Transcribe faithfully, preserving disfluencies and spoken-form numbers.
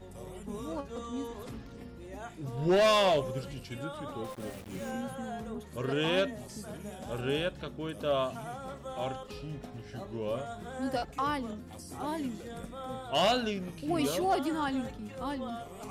Вау, подожди, что это цветок? Ред, ред какой-то арчит, нифига. Ну это ален, ален. Аленький. Ой, еще один аленький, ален.